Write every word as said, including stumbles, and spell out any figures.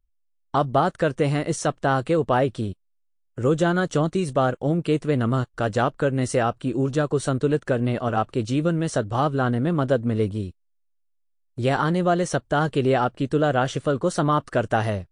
अब बात करते हैं इस सप्ताह के उपाय की। रोजाना चौंतीस बार ओम केतवे नमः का जाप करने से आपकी ऊर्जा को संतुलित करने और आपके जीवन में सद्भाव लाने में मदद मिलेगी। यह आने वाले सप्ताह के लिए आपकी तुला राशिफल को समाप्त करता है।